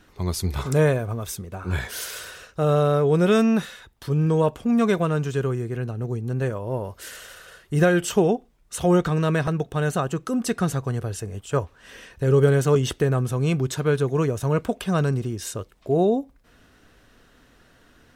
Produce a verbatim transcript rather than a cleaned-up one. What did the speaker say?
반갑습니다. 네, 반갑습니다. 네. 어, 오늘은 분노와 폭력에 관한 주제로 얘기를 나누고 있는데요. 이달 초 서울 강남의 한복판에서 아주 끔찍한 사건이 발생했죠. 대로변에서 이십 대 남성이 무차별적으로 여성을 폭행하는 일이 있었고